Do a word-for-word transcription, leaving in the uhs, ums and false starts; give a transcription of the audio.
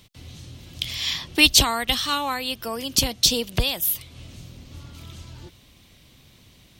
Richard, how are you going to achieve this?